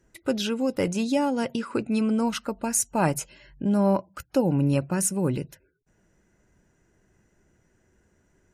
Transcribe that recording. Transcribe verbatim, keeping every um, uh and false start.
под живот одеяло и хоть немножко поспать, но кто мне позволит?